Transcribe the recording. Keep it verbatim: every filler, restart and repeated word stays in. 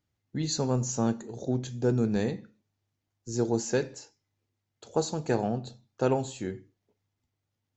huit cent vingt-cinq route d'Annonay, zéro sept, trois cent quarante Talencieux